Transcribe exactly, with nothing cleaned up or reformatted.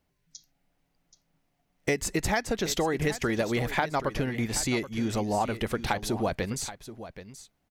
It's it's had such a storied history that we have had an opportunity to see it use a lot of different types of weapons.